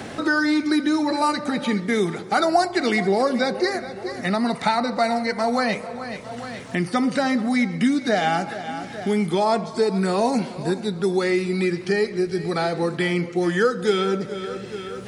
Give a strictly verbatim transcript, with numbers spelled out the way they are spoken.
Very easily do what a lot of Christians do. I don't want you to leave, Lord, that's it. And I'm going to pout if I don't get my way. And sometimes we do that when God said, no, this is the way you need to take. This is what I've ordained for your good.